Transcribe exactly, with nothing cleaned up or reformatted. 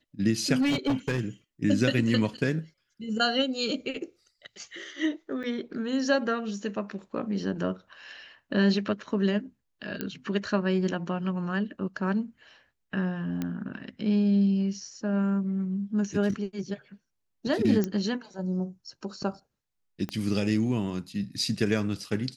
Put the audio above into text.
Les serpents Oui. mortels et les araignées mortelles. Les araignées. Oui, mais j'adore, je sais pas pourquoi, mais j'adore. Euh, j'ai pas de problème. Euh, je pourrais travailler là-bas normal, au calme. Euh, et ça me Et ferait tu, plaisir. et J'aime tu, les, j'aime les animaux, c'est pour ça. et tu voudrais aller où, hein, tu- si tu allais en Australie,